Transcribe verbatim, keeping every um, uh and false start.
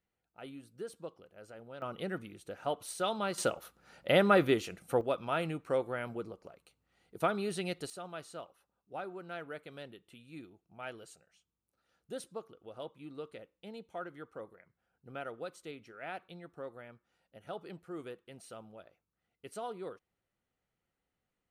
I used this booklet as I went on interviews to help sell myself and my vision for what my new program would look like. If I'm using it to sell myself, why wouldn't I recommend it to you, my listeners? This booklet will help you look at any part of your program, no matter what stage you're at in your program, and help improve it in some way. It's all yours.